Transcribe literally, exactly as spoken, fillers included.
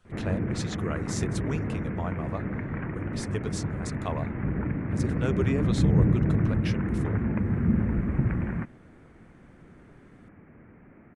Clem, Missus Gray, sits winking at my mother when Miss Ibbotson has a colour, as if nobody ever saw a good complexion before.